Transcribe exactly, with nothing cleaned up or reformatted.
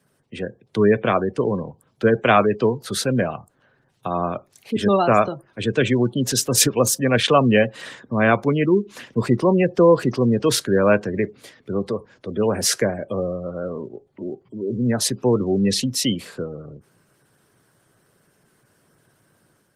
Že to je právě to ono. To je právě to, co jsem já. A že ta, a že ta životní cesta si vlastně našla mě. No a já po ní jdu. No chytlo mě to, chytlo mě to skvěle, tehdy bylo to, to bylo hezké. Uh, mě asi po dvou měsících uh,